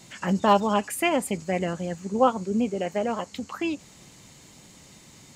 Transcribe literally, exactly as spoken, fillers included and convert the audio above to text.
à ne pas avoir accès à cette valeur et à vouloir donner de la valeur à tout prix.